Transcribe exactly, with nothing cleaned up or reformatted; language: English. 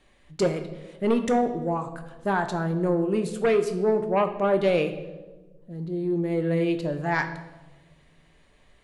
Dead, and he don't walk, that I know, leastways he won't walk by day, and you may lay to that.